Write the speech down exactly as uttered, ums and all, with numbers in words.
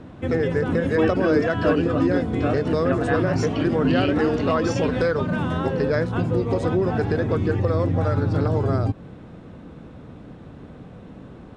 Esta modalidad que hoy en día en toda Venezuela es primordial en un caballo portero, porque ya es un punto seguro que tiene cualquier corredor para realizar la jornada.